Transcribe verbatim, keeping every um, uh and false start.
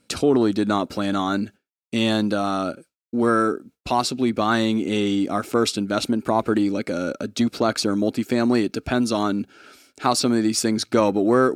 totally did not plan on. And uh, we're possibly buying a our first investment property, like a, a duplex or a multifamily. It depends on how some of these things go, but we're